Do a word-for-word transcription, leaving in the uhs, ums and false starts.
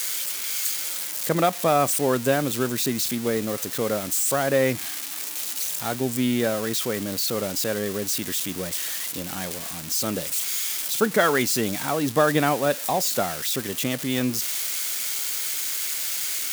Coming up uh, for them is River City Speedway in North Dakota on Friday. Ogilvie uh, Raceway in Minnesota on Saturday. Red Cedar Speedway in Iowa on Sunday. Sprint car racing, Ollie's Bargain Outlet All-Star Circuit of Champions.